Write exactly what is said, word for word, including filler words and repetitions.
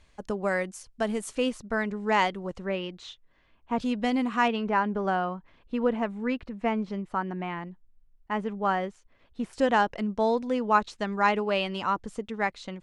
at the words, but his face burned red with rage. Had he been in hiding down below, he would have wreaked vengeance on the man. As it was, he stood up and boldly watched them ride away in the opposite direction